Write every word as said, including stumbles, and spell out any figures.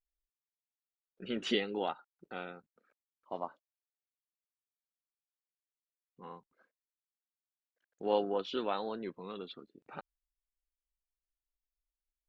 你体验过啊？嗯，好吧，嗯，我我是玩我女朋友的手机，她